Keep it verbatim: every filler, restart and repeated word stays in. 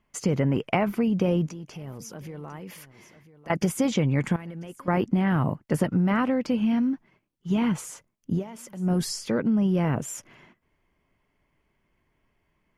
in the everyday details of your life? That decision you're trying to make right now, does it matter to him? Yes, yes, and most certainly yes.